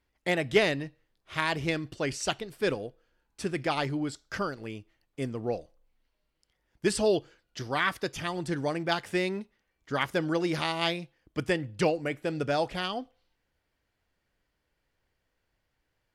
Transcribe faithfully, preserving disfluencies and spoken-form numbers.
and again had him play second fiddle to the guy who was currently in the role. This whole draft a talented running back thing, draft them really high, but then don't make them the bell cow.